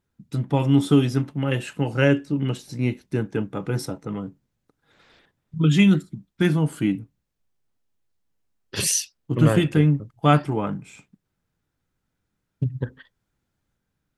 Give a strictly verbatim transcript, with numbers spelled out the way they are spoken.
Portanto, pode não ser o exemplo mais correto, mas tinha que ter tempo para pensar também. Imagina que tens um filho. O teu filho Mano, que- tem quatro anos.